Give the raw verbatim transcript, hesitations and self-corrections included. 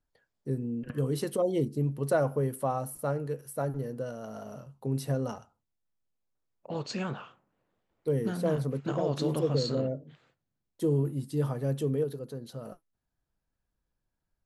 嗯，有一些专业已经不再会发三个三年的工签了。哦，这样的啊。对，那那像什么计那澳洲的算机这话是种呢，就已经好像就没有这个政策了。